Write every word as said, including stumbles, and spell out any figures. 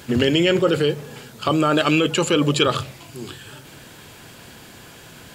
mais ni ngeen ko defee xam naa ne am na cofeel bu ci rax